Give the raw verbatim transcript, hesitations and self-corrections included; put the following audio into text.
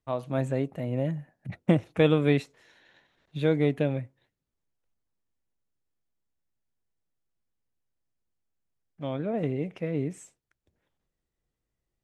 House, mas aí tem, né? Pelo visto. Joguei também. Olha aí, que é isso.